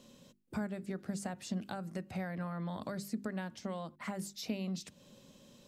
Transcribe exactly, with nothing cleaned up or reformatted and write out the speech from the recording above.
part of your perception of the paranormal or supernatural has changed?